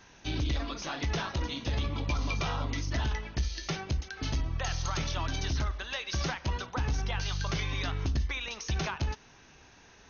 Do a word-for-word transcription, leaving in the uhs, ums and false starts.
Hindi ang magsalita kundi daig mo pang mabahong isda. That's right, y'all, you just heard the latest track from the Rapscallion Familia, Piling Sikat.